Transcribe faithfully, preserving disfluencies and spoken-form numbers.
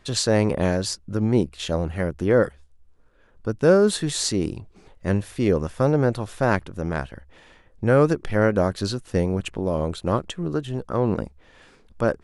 just saying as the meek shall inherit the earth. But those who see and feel the fundamental fact of the matter know that paradox is a thing which belongs not to religion only, but